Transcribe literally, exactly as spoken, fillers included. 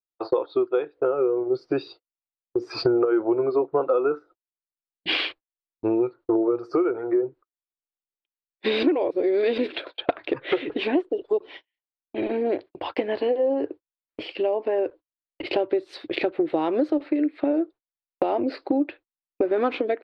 Hast du absolut recht, ja. Da müsste ich, müsste ich eine neue Wohnung suchen und alles. Hm, wo würdest du denn hingehen? Ich bin auch so gewesen, total. Ich weiß nicht, so. Boah, generell, ich glaube, ich glaube jetzt, ich glaube, wo warm ist auf jeden Fall. Warm ist gut. Weil wenn man schon weg